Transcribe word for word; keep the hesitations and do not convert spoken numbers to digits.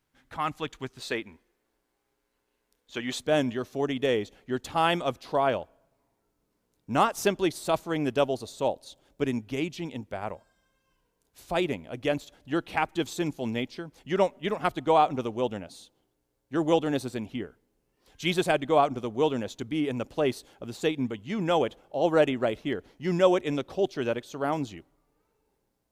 conflict with the Satan. So you spend your forty days, your time of trial, not simply suffering the devil's assaults, but engaging in battle, fighting against your captive sinful nature. You don't, you don't have to go out into the wilderness. Your wilderness is in here. Jesus had to go out into the wilderness to be in the place of the Satan, but you know it already right here. You know it in the culture that it surrounds you.